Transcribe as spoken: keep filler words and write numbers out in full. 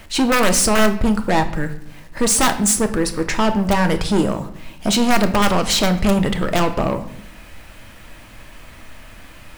She wore a soiled pink wrapper. Her satin slippers were trodden down at heel, and she had a bottle of champagne at her elbow.